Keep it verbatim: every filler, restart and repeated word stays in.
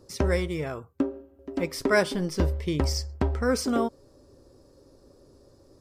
Radio. Expressions of peace. Personal